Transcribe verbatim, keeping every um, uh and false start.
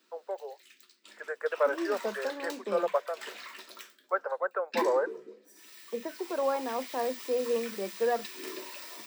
Un poco. ¿Qué te, qué te pareció? Sí, porque he escuchado bastante. Cuéntame, cuéntame un poco, a ver. Está súper buena, o sea, es que es de entretenerte.